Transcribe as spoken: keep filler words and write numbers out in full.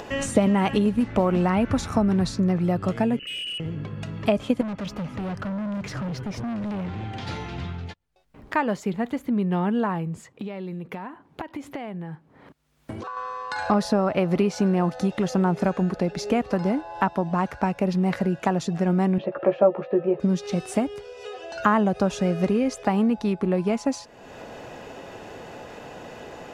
Σε ένα ήδη πολλά υποσχόμενο συναυλιακό καλοκαίρι, έρχεται να προσθεθεί ακόμα μια ξεχωριστή συναυλία. Καλώς ήρθατε στη Minoan Lines. Για ελληνικά, πατήστε ένα. Όσο ευρύς είναι ο κύκλος των ανθρώπων που το επισκέπτονται, από backpackers μέχρι καλοσυνδερωμένους εκπροσώπους του διεθνούς jet set, άλλο τόσο ευρύες θα είναι και οι επιλογές σας